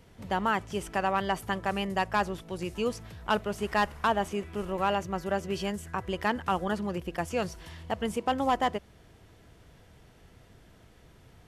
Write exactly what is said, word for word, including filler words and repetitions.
de maig, i és que davant l'estancament de casos positius, el Procicat ha decidit prorrogar les mesures vigents aplicant algunes modificacions. La principal novetat és